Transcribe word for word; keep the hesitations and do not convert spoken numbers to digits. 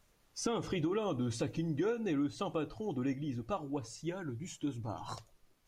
Saint Fridolin de Säckingen est le saint patron de l'église paroissiale d'Üstesbach.